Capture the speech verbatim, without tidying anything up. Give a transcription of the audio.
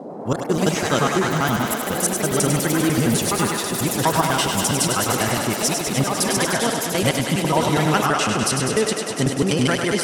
我有了一个日韩三个从这一个人去去一个超大的事情来来来来 and and people all here in one direction and we right here